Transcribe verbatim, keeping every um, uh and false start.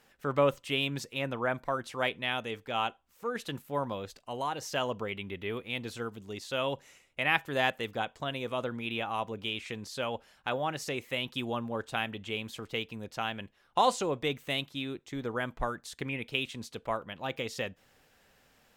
for both James and the Remparts right now. They've got, first and foremost, a lot of celebrating to do, and deservedly so. And after that, they've got plenty of other media obligations. So I want to say thank you one more time to James for taking the time. And also a big thank you to the Remparts Communications Department. Like I said,